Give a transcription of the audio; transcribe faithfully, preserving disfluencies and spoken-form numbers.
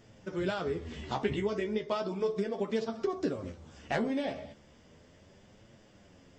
වෙලාවේ අපි කිව්වා දෙන්න එපා දුන්නොත් එහෙම කොටිය ශක්තිමත් වෙනවා කියලා. ඇහුවේ නෑ.